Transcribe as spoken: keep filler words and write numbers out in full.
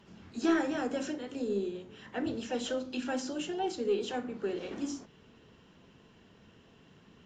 Yeah, yeah, definitely. I mean, if I show, if I socialize with the H R people, at least